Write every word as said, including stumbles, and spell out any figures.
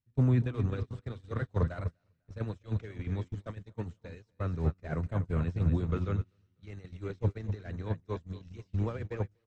muy de los nuestros que nos hizo recordar esa emoción que vivimos justamente con ustedes cuando quedaron campeones en Wimbledon y en el U S Open del año dos mil diecinueve, pero